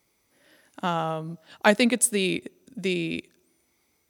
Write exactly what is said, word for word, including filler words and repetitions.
Um, I think it's the the